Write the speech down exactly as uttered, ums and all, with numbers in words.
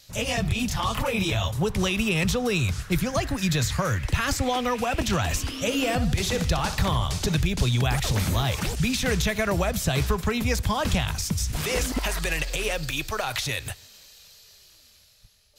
A M B Talk Radio with Lady Angeline. If you like what you just heard, pass along our web address, a m bishop dot com, to the people you actually like. Be sure to check out our website for previous podcasts. This has been an A M B production.